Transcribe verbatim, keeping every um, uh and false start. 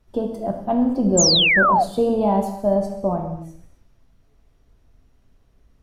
Kicked a penalty goal for Australia's first points.